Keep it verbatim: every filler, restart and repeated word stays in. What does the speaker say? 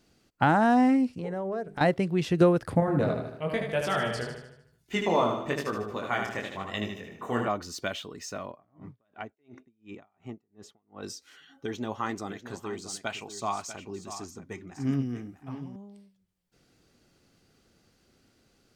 I, you know what? I think we should go with corn dog. Okay, that's our answer. People on Pittsburgh will put Heinz ketchup on anything, corn dogs especially. So um, I think the uh, hint in this one was there's no Heinz on it because there's a special sauce. I believe this is the Big Mac. Mm. Oh.